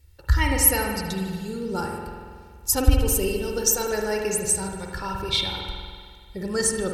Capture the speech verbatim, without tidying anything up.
What kind of sounds do you like? Some people say, you know, the sound I like is the sound of a coffee shop. I can listen to a